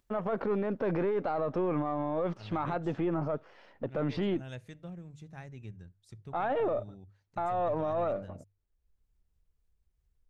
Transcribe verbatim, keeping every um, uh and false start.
انا فاكره ان انت جريت على طول، ما ما وقفتش انا مع حد جريتش. فينا خالص. انت انا ما جريتش، مشيت. انا لفيت ظهري ومشيت عادي جدا، سبتكم ايوه. انتوا اه تتثبتوا ما عادي هو جدا.